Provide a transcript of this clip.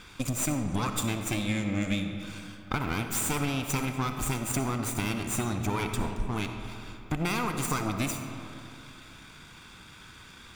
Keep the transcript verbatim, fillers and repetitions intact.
You can still watch an M C U movie, I don't know, seventy, seventy-five percent, still understand it, still enjoy it to a point. But now, just like with this